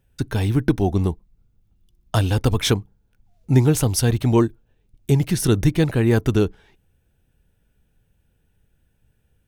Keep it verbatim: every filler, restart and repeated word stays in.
കൈവിട്ടു പോകുന്നു. അല്ലാത്തപക്ഷം നിങ്ങൾ സംസാരിക്കുമ്പോൾ എനിക്ക് ശ്രദ്ധിക്കാൻ കഴിയാത്തത്